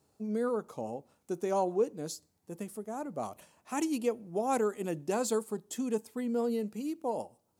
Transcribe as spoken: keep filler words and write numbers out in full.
miracle that they all witnessed that they forgot about? How do you get water in a desert for two to three million people?